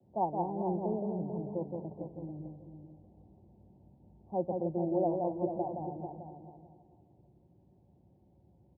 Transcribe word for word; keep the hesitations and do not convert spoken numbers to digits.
ก่อนหน้านั้นก็ยังเห็นทำตัวปกติใครจะไปรู้เราเราคิดแบบนั้น